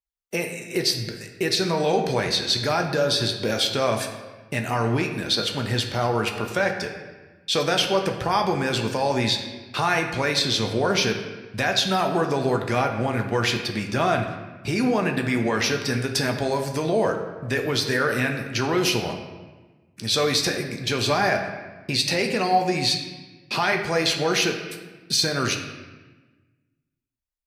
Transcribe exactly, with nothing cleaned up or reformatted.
it's it's in the low places. God does his best stuff in our weakness. That's when his power is perfected. So that's what the problem is with all these high places of worship. That's not where the Lord God wanted worship to be done. He wanted to be worshiped in the temple of the Lord that was there in Jerusalem. And so he's ta- Josiah, he's taken all these high place worship centers